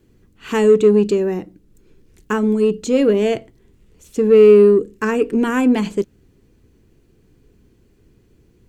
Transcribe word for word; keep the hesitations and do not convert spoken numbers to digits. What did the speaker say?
How do we do it? And we do it through I, my method.